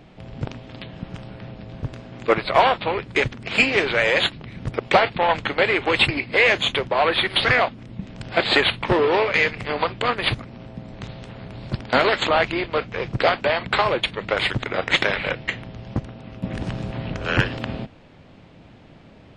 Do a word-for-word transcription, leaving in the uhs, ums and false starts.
But it's awful if he is asked, the platform committee of which he heads, to abolish himself. That's just cruel, inhuman punishment. Now, it looks like even a, a goddamn college professor could understand that. Uh.